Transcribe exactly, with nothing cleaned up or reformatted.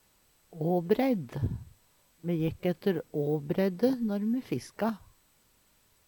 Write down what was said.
Åbredd. Vi gikk etter åbredde når vi fiska.